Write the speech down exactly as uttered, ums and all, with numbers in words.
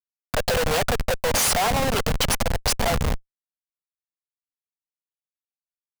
который некогда был самым величественным стадом.